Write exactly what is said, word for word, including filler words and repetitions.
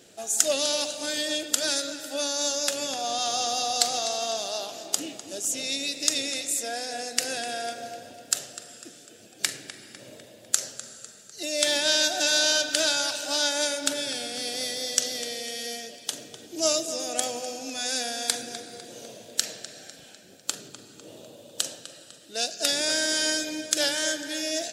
صاحب الفرح يا سيدي سلام يا أبا حميد نظرة ومال لا